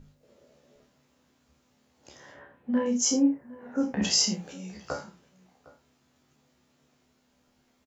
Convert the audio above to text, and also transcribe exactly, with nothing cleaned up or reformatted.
найти суперсемейка